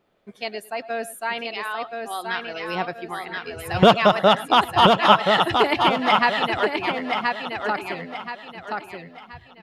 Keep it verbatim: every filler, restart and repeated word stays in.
Candace Sipos signing out. Well, not really. We have a few more interviews, so hang out with us. So hang out with us. And happy networking. And happy networking. Talk soon. Happy networking. Talk soon.